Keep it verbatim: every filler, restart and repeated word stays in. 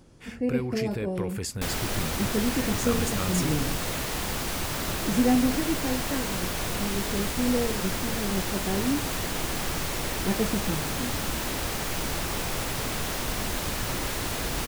pre určité profesné skupiny. Zamestnanci si las mujeres faltaban en el sentido de estar en nuestro país, ¿a qué se pasa?